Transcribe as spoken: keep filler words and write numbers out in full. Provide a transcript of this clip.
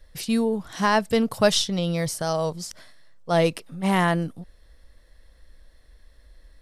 If you have been questioning yourselves, like, man,